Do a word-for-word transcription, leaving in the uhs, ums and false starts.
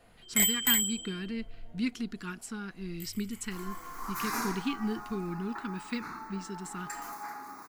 som hver gang vi gør det, virkelig begrænser øh, smittetallet. Vi kan få det helt ned på nul komma fem, viser det sig.